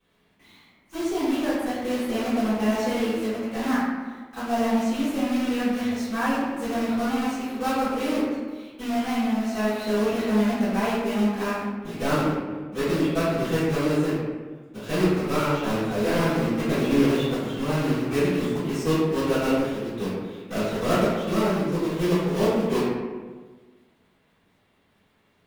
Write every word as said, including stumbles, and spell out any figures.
ماشي يعني תצטט סיימת במטרה של עיצוב קטנה, אבל האנשים מסיימים להיות בלי חשמל, זה גם יכול ממש לפגוע בבריאות. אם אין להם למשל אפשרות לחמם את הבית ביום קר. וגם, בית המשפט התייחס גם לזה. לכן הוא קבע שההנחיה לנתק המילים לרשת החשמל מנוגדת לזכות יסוד כבוד האדם וחירותו, ועל חברת החשמל זאת דרכים אחרות